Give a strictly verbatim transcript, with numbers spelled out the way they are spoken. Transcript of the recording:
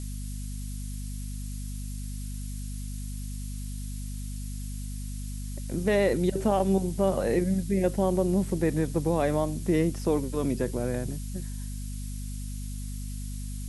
Ve yatağımızda, evimizin yatağında nasıl delirdi bu hayvan diye hiç sorgulamayacaklar yani.